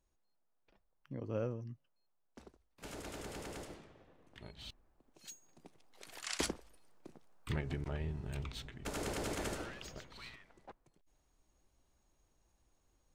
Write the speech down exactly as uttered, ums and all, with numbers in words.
He was heaven. Nice. Maybe main and squeeze.